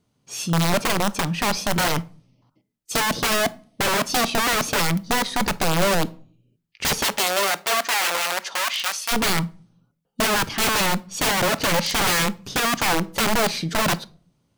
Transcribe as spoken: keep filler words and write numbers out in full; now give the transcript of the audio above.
喜魔教里讲授系列。今天我们继续梦想耶稣的本意，这些本意帮助我们重拾希望，因为他们向我们展示了天主在历史中的